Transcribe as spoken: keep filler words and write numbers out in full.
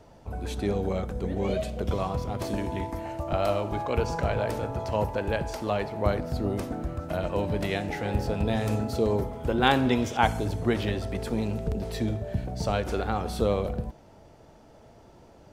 The steelwork, the wood, the glass, absolutely. Uh, we've got a skylight at the top that lets light right through uh, over the entrance, and then so the landings act as bridges between the two sides of the house. So